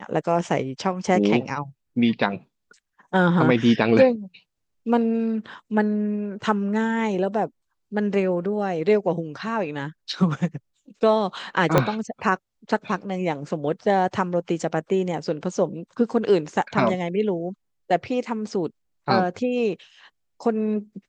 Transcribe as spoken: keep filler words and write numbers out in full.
แล้วก็ใส่ช่องแช่โอ้แข็งเอาดีจังอ่าฮะทำไมดีจังเลยซึ่งมันมันทำง่ายแล้วแบบมันเร็วด้วยเร็วกว่าหุงข้าวอีกนะก็อาจจะต้องอ่าพักสักพักหนึ่งอย่างสมมติจะทำโรตีจาปาตี้เนี่ยส่วนผสมคือคนอื่นสะทำยังไงครับไม่รู้แต่พี่ทำสูตรเอ่อครับที่คน